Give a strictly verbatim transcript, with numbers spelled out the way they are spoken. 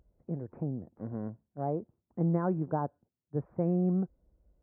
entertainment, mm-hmm. right? And now you've got the same